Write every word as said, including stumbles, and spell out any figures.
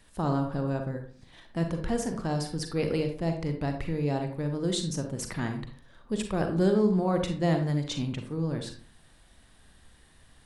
Follow, however, that the peasant class was greatly affected by periodic revolutions of this kind, which brought little more to them than a change of rulers.